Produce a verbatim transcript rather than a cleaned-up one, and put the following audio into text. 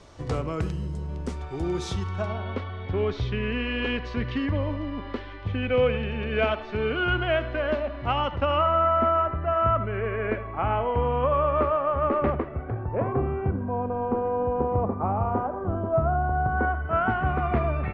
黙りをした年月を拾い集めて温め合おう。えりもの